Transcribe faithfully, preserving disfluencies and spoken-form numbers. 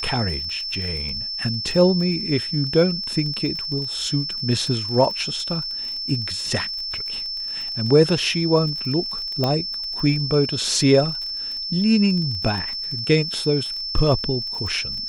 carriage, Jane, and tell me if you don't think it will suit Missus Rochester exactly, and whether she won't look like Queen Boadicea leaning back against those purple cushions.